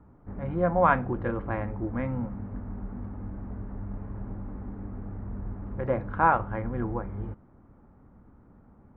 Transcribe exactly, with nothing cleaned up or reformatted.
ไอ้เหี้ยเมื่อวานกูเจอแฟนกูแม่งไปแดกข้าวใครก็ไม่รู้ไอ้